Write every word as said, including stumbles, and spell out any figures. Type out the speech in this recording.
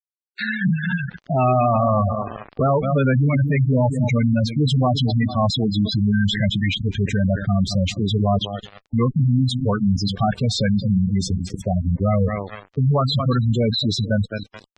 Uh, well, but I do want to thank you all for joining us. Blizzard Watch is made possible due to the listeners' contribution to patreon.com slash Blizzard Watch. Your continued support means this podcast segment and media is to thrive and grow. Blizzard Watch supporters enjoy exclusive benefits.